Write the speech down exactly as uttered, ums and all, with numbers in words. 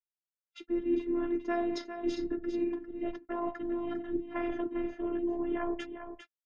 Spiritualiteit is een begrip dat elke mens een eigen invulling oanjouwt.